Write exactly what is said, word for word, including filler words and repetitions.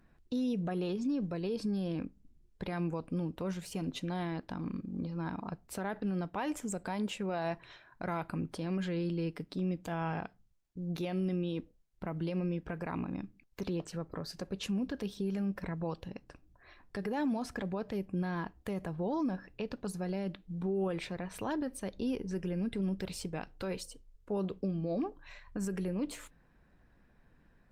И болезни, болезни прям вот, ну, тоже все, начиная там, не знаю, от царапины на пальце, заканчивая раком тем же или какими-то генными проблемами и программами. Третий вопрос. Это почему тета-хилинг работает? Когда мозг работает на тета-волнах, это позволяет больше расслабиться и заглянуть внутрь себя. То есть под умом заглянуть в